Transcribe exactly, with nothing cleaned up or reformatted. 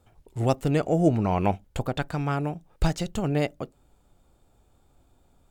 Ruoth ne oum nono, to kata kamano, pache to ne